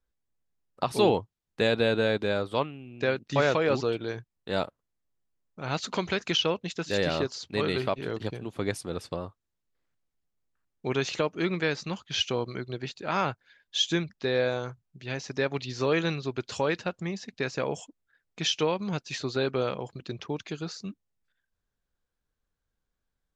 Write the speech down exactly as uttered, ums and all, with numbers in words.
Ach Oh, so, der, der, der, der der, die Sonnenfeuerdude. Feuersäule. Ja, Hast du komplett geschaut? Nicht, dass ja, ich dich ja. jetzt Nee, nee, spoile ich hab, hier, ich hab okay. nur vergessen, wer das war. Oder ich glaube, irgendwer ist noch gestorben, irgendeine wichtige. Ah, stimmt, der, wie heißt der, der, wo die Säulen so betreut hat, mäßig, der ist ja auch gestorben, hat sich so selber auch mit den Tod gerissen.